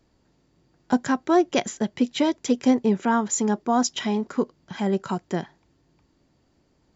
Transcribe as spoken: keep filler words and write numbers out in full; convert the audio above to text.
A couple gets a picture taken in front of Singapore's Chinook helicopter.